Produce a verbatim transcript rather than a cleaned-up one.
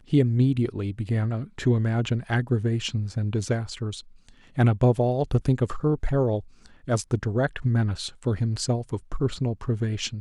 He immediately began to imagine aggravations and disasters, and above all to think of her peril as the direct menace for himself of personal privation.